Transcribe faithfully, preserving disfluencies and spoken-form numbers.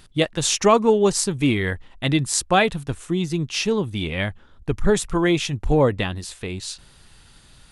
Yet the struggle was severe, and in spite of the freezing chill of the air, the perspiration poured down his face.